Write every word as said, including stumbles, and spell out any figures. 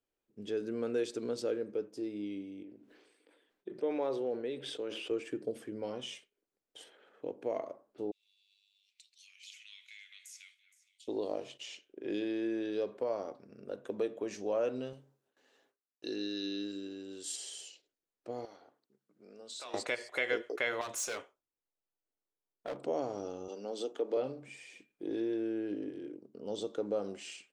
Já te mandei esta mensagem para ti e, e para mais um amigo, são as pessoas que eu confio mais. Opa, pelos rastros. E, opá, acabei com a Joana. E, pá, não sei Então, o se. que é, o que é, que o que é que aconteceu? Ah, pá, nós acabamos. E, nós acabamos.